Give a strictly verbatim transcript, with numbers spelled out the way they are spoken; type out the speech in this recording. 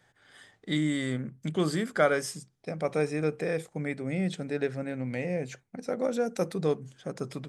E, inclusive, cara, esse tempo atrás ele até ficou meio doente, andei levando ele no médico, mas agora já tá tudo, já tá tudo